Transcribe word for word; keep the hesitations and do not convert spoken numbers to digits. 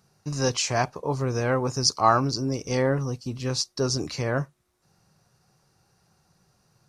The chap over there with his arms in the air like he just doesn't care?